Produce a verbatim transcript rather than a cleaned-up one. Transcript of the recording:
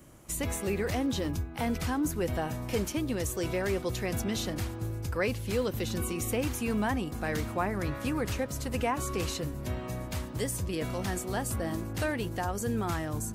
six liter engine, and comes with a continuously variable transmission. Great fuel efficiency saves you money by requiring fewer trips to the gas station. This vehicle has less than thirty thousand miles.